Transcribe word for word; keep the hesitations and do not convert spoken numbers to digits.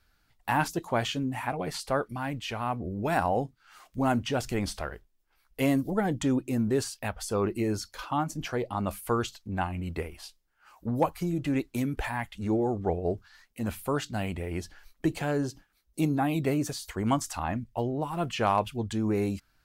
Ask the question, how do I start my job well when I'm just getting started? And what we're going to do in this episode is concentrate on the first ninety days. What can you do to impact your role in the first ninety days? Because in ninety days, that's three months' time, a lot of jobs will do a